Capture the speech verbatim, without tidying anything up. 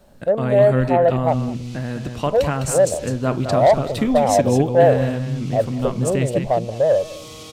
I heard it on uh, the podcast uh, that we talked about two weeks ago, um, if I'm not mistaken.